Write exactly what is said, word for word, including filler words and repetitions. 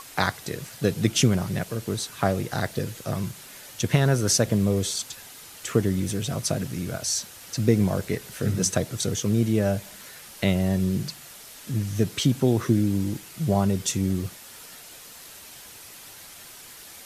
active. The, the QAnon network was highly active. Um, Japan has the second most Twitter users outside of the U S. It's a big market for mm-hmm. this type of social media. And the people who wanted to